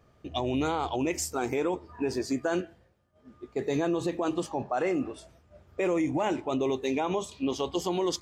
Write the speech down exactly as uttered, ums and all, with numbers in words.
a, una, a un extranjero necesitan que tengan no sé cuántos comparendos, pero igual cuando lo tengamos nosotros somos los